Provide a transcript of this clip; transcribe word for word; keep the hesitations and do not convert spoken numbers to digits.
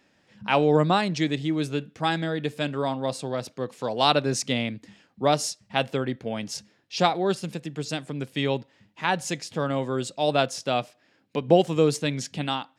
I will remind you that he was the primary defender on Russell Westbrook for a lot of this game. Russ had thirty points, shot worse than fifty percent from the field, had six turnovers, all that stuff. But both of those things cannot